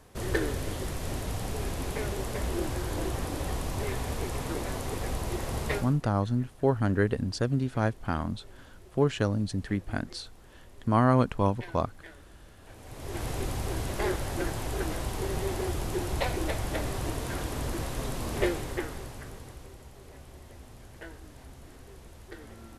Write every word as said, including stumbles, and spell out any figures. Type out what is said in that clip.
one thousand four hundred seventy-five pounds, four shillings and three pence. Tomorrow at twelve o'clock.